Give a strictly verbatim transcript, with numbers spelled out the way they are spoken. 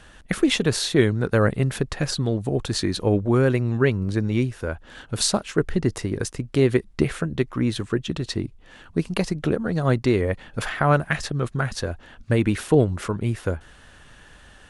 If we should assume that there are infinitesimal vortices or whirling rings in the ether of such rapidity as to give it different degrees of rigidity, we can get a glimmering idea of how an atom of matter may be formed from ether.